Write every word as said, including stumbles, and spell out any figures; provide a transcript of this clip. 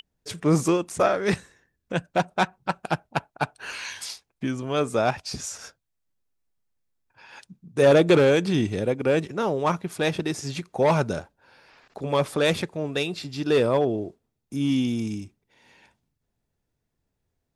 Tipo os outros, sabe? Fiz umas artes. Era grande, era grande. Não, um arco e flecha desses de corda, com uma flecha com dente de leão e